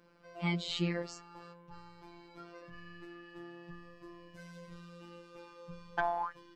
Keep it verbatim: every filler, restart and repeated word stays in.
Hedge shears.